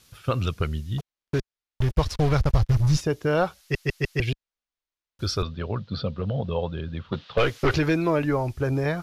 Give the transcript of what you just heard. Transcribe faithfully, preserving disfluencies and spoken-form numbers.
fin de l'après-midi. Les portes sont ouvertes à partir de dix-sept heures et, et, et que ça se déroule tout simplement en dehors des, des food trucks. Donc l'événement a lieu en plein air.